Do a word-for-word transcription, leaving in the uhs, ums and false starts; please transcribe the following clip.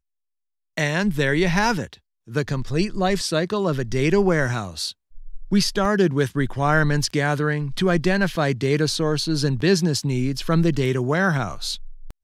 And there you have it, the complete life cycle of a data warehouse. We started with requirements gathering to identify data sources and business needs from the data warehouse.